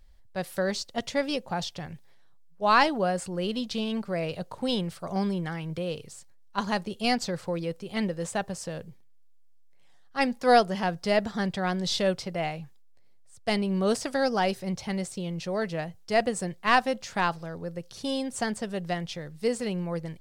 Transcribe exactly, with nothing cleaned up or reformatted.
But first, a trivia question. Why was Lady Jane Grey a queen for only nine days? I'll have the answer for you at the end of this episode. I'm thrilled to have Deb Hunter on the show today. Spending most of her life in Tennessee and Georgia, Deb is an avid traveler with a keen sense of adventure, visiting more than